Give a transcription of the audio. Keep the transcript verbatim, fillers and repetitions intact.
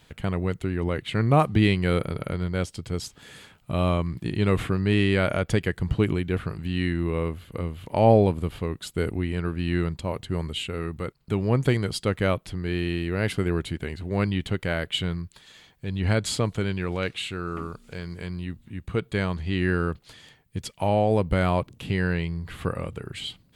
I kind of went through your lecture. And not being a, an anesthetist, um, you know, for me, I, I take a completely different view of, of all of the folks that we interview and talk to on the show. But the one thing that stuck out to me, well, actually there were two things. One, you took action, and you had something in your lecture, and, and you, you put down here, it's all about caring for others.